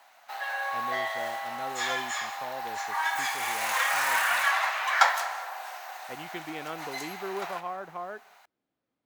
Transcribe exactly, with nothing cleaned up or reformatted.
And there's uh, another way you can call this. It's people who have hard hearts. And you can be an unbeliever with a hard heart,